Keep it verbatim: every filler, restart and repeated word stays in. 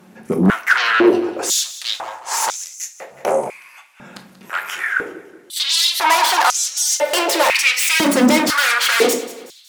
that we call a bomb. Thank you. Information on interactive science and engineering.